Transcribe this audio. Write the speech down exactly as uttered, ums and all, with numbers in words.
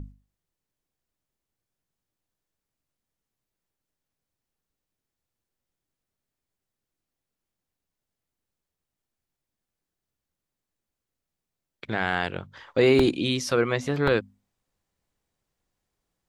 Claro. Oye, y sobre me decías lo de